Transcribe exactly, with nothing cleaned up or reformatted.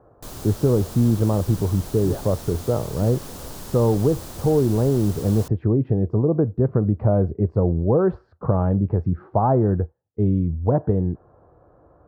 there's still a huge amount of people who say yeah. fuck this zone, right? So with Tory Lanez and this situation, it's a little bit different because it's a worse crime because he fired a weapon